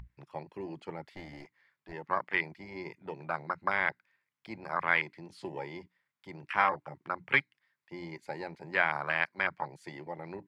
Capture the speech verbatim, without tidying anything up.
ของครูชลธีโดยเฉพาะเพลงที่โด่งดังมากๆกินอะไรถึงสวยกินข้าวกับน้ำพริกที่สายันสัญญาและแม่ผ่องศรีวรนุช